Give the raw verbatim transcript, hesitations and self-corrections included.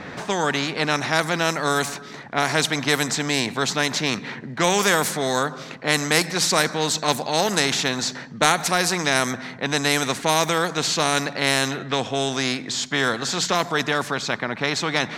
authority and on heaven and on earth uh, has been given to me. Verse nineteen, go therefore and make disciples of all nations, baptizing them in the name of the Father, the Son, and the Holy Spirit. Let's just stop right there for a second, okay? So again,